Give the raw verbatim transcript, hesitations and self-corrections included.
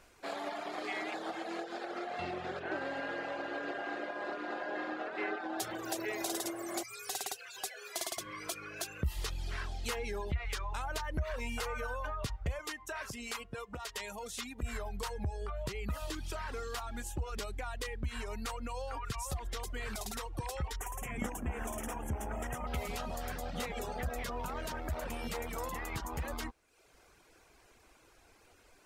Yeah, yo, all I know is yeah, yo. Every time she hit the block, that hoe she be on go mode. And if you try to rhyme me, swear to God, they be a no-no. Sauced up in them loco. Yeah, yo, they gon' know so. Yeah, yo, all I know is yeah, yo. Every